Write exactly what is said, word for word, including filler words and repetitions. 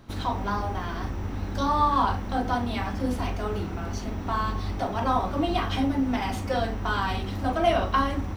ของเรานะก็เออตอนนี้คือสายเกาหลีมาใช่ปะแต่ว่าเราก็ไม่อยากให้มันแมสเกินไปเราก็เลยแบบอ่ะ